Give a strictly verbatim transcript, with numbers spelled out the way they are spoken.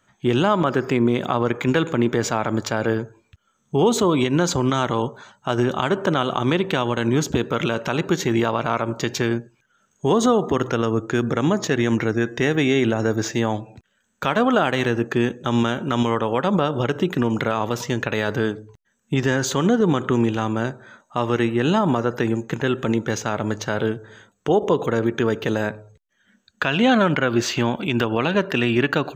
எல்லா மதத்தையுமே அவர் கிண்டல் பண்ணி பேச ஆரம்பித்தார். ஓசோ என்ன சொன்னாரோ அது அடுத்த நாள் அமெரிக்காவோட நியூஸ் பேப்பரில் தலைப்புச் செய்தியாக வர ஆரம்பிச்சிச்சு. ஓசோவை பொறுத்தளவுக்கு பிரம்மச்சரியம்ன்றது தேவையே இல்லாத விஷயம். கடவுளை அடைகிறதுக்கு நம்ம நம்மளோட உடம்பை வருத்திக்கணுன்ற அவசியம் கிடையாது. இதை சொன்னது மட்டும் இல்லாமல் அவர் எல்லா மதத்தையும் கிண்டல் பண்ணி பேச ஆரம்பித்தார். போப்பை கூட விட்டு வைக்கலை. கல்யாணன்ற விஷயம் இந்த உலகத்திலே இருக்க